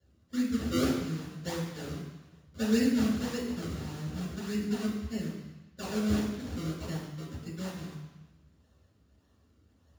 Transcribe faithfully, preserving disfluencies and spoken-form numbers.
Through the fortunes of their show, the room on the Richmond line was the room of a pimp that almost took these dances together.